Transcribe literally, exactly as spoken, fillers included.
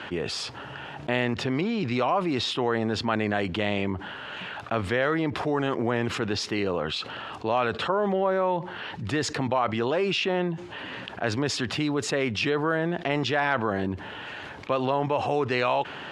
Yes. And to me, the obvious story in this Monday night game, a very important win for the Steelers. A lot of turmoil, discombobulation, as Mister T would say, gibbering and jabbering. But lo and behold, they all